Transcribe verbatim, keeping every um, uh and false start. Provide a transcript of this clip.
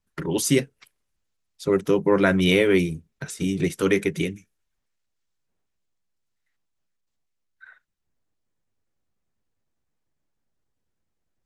Rusia, sobre todo por la nieve y así la historia que tiene.